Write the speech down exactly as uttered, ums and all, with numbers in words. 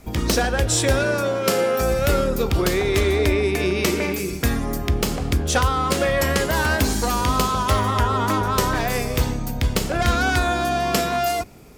said I'd show the way, charming and bright.